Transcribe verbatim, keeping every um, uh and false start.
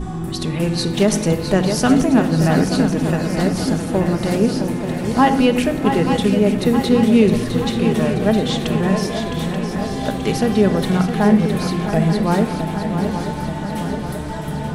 Mister Hale suggested that something of the merits of the feathers of former days might be attributed to the activity of youth which gave a relish to rest. But this idea was not kindly received by his wife.